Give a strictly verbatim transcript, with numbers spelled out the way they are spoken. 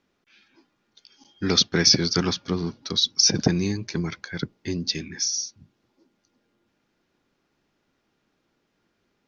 Los precios de los productos se tenían que marcar en yenes.